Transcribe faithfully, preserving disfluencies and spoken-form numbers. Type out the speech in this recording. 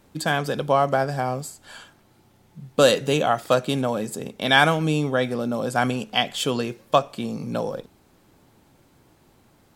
times at the bar by the house, but they are fucking noisy. And I don't mean regular noise. I mean actually fucking noise.